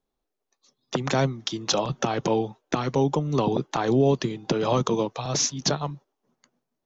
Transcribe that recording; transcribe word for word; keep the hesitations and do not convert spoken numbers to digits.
點解唔見左大埔大埔公路大窩段對開嗰個巴士站